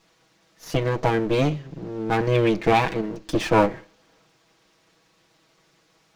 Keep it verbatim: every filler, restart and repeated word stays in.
Sinu Tarnbi, Mani Ridra, and Kishore.